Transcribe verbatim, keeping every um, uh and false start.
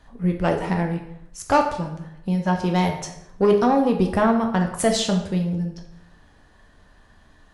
replied Harry. Scotland, in that event, will only become an accession to England.